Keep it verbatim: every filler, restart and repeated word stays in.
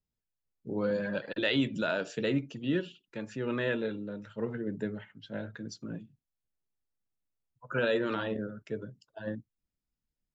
والعيد، لا، في العيد الكبير كان في أغنية لل- للخروف اللي بيتذبح، مش عارف كان اسمها ايه. بكرة العيد ونعيد كده، أيوة.